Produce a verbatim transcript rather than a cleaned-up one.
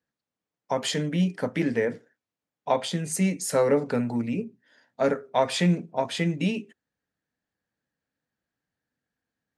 option B Kapil Dev, option C Saurav Ganguly और option option D